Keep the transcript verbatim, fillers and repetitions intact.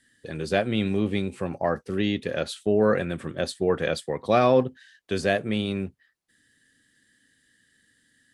And does that mean moving from R three to S four and then from S four to S four Cloud? Does that mean